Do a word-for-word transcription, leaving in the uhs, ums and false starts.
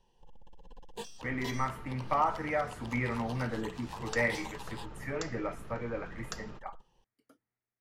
Quelli rimasti in patria subirono una delle più crudeli persecuzioni della storia della cristianità.